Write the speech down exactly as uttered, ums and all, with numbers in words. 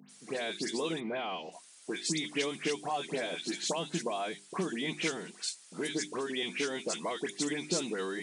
Podcast is loading now. The Steve Jones Show podcast is sponsored by Purdy Insurance. Visit Purdy Insurance on Market Street in Sunbury